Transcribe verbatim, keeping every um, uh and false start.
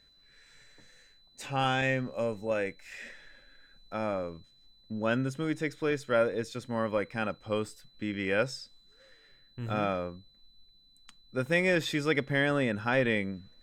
time of like uh when this movie takes place. Rather, it's just more of like kind of post B V S. Mm-hmm. Uh, the thing is, she's like apparently in hiding